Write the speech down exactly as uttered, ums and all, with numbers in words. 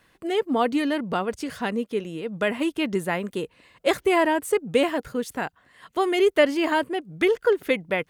میں اپنے ماڈیولر باورچی خانے کے لیے بڑھئی کے ڈیزائن کے اختیارات سے بے حد خوش تھا۔ وہ میری ترجیحات میں بالکل فٹ بیٹھا۔